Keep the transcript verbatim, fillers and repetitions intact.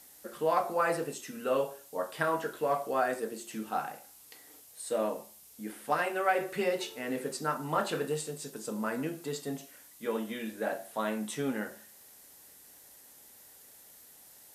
clockwise if it's too low, or counterclockwise if it's too high. So you find the right pitch, and if it's not much of a distance, if it's a minute distance, you'll use that fine tuner.